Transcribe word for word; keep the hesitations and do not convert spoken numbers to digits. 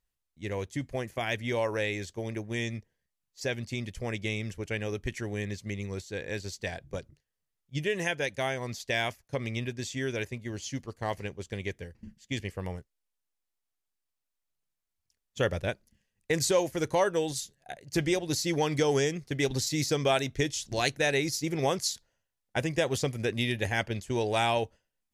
you know, a two point five E R A is going to win seventeen to twenty games, which I know the pitcher win is meaningless as a stat, but you didn't have that guy on staff coming into this year that I think you were super confident was going to get there. Excuse me for a moment. Sorry about that. And so for the Cardinals, to be able to see one go in, to be able to see somebody pitch like that ace even once, I think that was something that needed to happen to allow